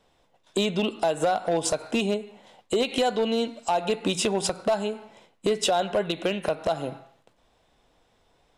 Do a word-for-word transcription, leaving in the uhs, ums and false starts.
ईद उल अज़हा हो सकती है, एक या दोनों आगे पीछे हो सकता है, ये चांद पर डिपेंड करता है।